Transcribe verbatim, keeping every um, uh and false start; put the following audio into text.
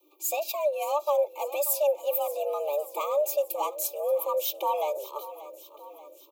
Sicher Jöran ein bisschen über die momentane Situation vom Stollen nach.